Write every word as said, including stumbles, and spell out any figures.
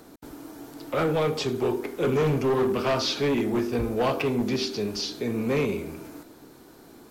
I want to book an indoor brasserie within walking distance in Maine.